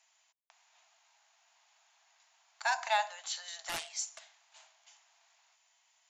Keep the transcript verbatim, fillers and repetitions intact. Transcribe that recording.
как радуются дзюдоисты